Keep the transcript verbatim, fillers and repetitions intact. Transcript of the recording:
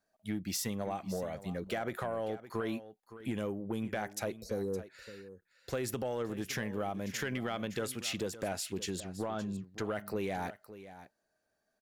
you would be seeing a lot more of. You know, Gabby Carl, great, you know, wing-back type player, plays the ball over to Trinity Rodman. Trinity Rodman does what she does best, which is run directly at